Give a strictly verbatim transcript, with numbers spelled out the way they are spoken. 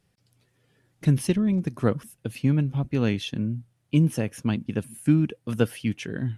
Considering the growth of human population, insects might be the food of the future.